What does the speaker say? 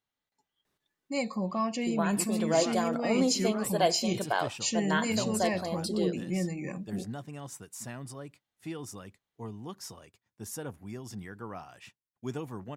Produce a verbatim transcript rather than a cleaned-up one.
内口纲这一名称是因为其口气是内收在团部里面的缘故。